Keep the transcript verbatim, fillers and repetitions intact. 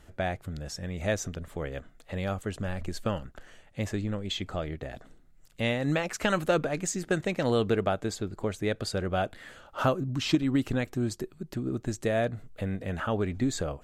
back from this, and he has something for you. And he offers Mac his phone. And he says, you know what, you should call your dad. And Mac's kind of thought, I guess he's been thinking a little bit about this through the course of the episode, about how should he reconnect to his, to, with his dad, and, and how would he do so?